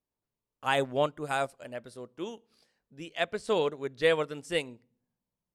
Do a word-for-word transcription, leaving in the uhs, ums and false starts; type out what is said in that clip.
I want to have an episode two. The episode with Jayavardhan Singh